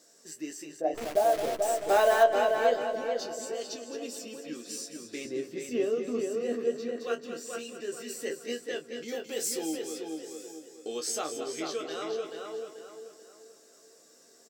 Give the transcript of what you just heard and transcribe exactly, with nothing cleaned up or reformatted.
Descentralizadas para vinte e sete municípios, beneficiando cerca de quatrocentas e setenta mil pessoas. O SAMU Regional